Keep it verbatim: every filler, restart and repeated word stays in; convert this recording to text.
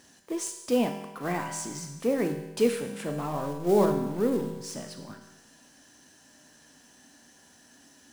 "This damp grass is very different from our warm room," says one.